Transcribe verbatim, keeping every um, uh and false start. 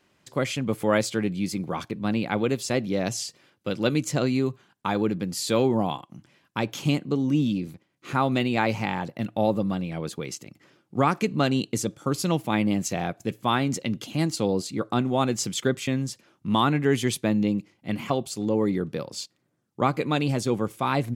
question before I started using Rocket Money, I would have said yes, but let me tell you, I would have been so wrong. I can't believe how many I had and all the money I was wasting. Rocket Money is a personal finance app that finds and cancels your unwanted subscriptions, monitors your spending, and helps lower your bills. Rocket Money has over five